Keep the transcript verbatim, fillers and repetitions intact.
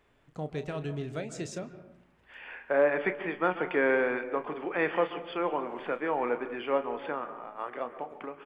Complété en deux mille vingt, c'est ça? Euh, effectivement, fait que, donc au niveau infrastructure, on, vous savez, on l'avait déjà annoncé en, en grande pompe, là.